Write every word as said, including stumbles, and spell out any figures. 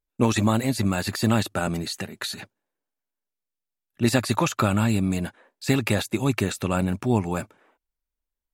nousi maan ensimmäiseksi naispääministeriksi. Lisäksi koskaan aiemmin selkeästi oikeistolainen puolue